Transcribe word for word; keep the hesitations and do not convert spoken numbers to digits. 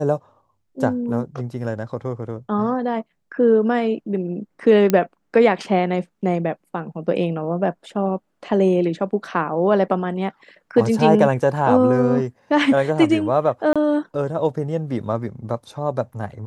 แล้วอืจ้ะแล้วจม ริงๆอะไรนะขอโทษขอโทษอ๋อได้คือไม่บิ่มคือแบบก็อยากแชร์ในในแบบฝั่งของตัวเองเนาะว่าแบบชอบทะเลหรือชอบภูเขาอะไรประมาณเนี้ยคือ๋อใช่อจริงกำลังจะๆเออถามเลยใช่ กำลังจะ จริงถามบิ่มว่าแบบๆเออ เออถ้าโอปิเนียนบิ่มมาบิ่มแบบชอบแบบไหน